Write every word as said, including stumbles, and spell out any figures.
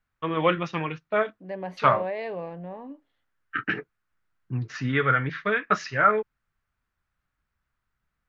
no me vuelvas a molestar, Demasiado chao. ego, ¿no? Sí, para mí fue demasiado.